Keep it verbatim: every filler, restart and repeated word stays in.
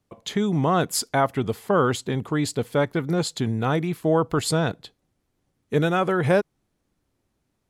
two months after the first increased effectiveness to ninety-four percent. In another head